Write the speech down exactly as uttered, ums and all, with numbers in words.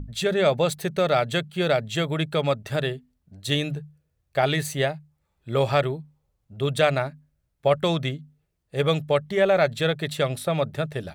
ରାଜ୍ୟରେ ଅବସ୍ଥିତ ରାଜକୀୟ ରାଜ୍ୟଗୁଡ଼ିକ ମଧ୍ୟରେ ଜିନ୍ଦ୍, କାଲିସିଆ, ଲୋହାରୁ, ଦୁଜାନା, ପଟୌଦି ଏବଂ ପଟିଆଲା ରାଜ୍ୟର କିଛି ଅଂଶ ମଧ୍ୟ ଥିଲା ।